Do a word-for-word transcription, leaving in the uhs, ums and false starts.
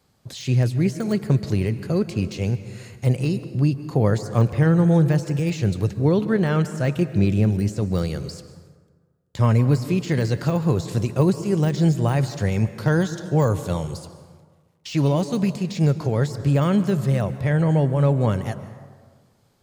She has recently completed co-teaching an eight-week course on paranormal investigations with world-renowned psychic medium Lisa Williams. Tawny was featured as a co-host for the O C Legends livestream Cursed Horror Films. She will also be teaching a course, Beyond the Veil Paranormal one oh one, at